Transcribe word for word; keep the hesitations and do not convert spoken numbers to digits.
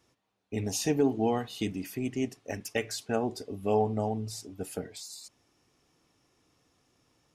In a civil war he defeated and expelled Vonones the First.